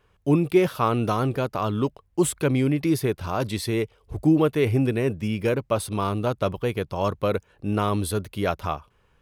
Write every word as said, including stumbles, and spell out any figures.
ان کے خاندان کا تعلق اس کمیونٹی سے تھا جسے حکومت ہند نے دیگر پسماندہ طبقے کے طور پر نامزد کیا تھا۔